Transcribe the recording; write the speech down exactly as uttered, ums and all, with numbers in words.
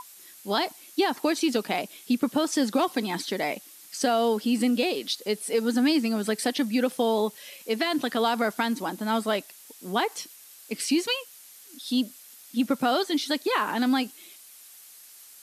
What? Yeah, of course he's okay. He proposed to his girlfriend yesterday. So he's engaged. It's It was amazing. It was like such a beautiful event. Like a lot of our friends went. And I was like, what? Excuse me? He he proposed? And she's like, yeah. And I'm like,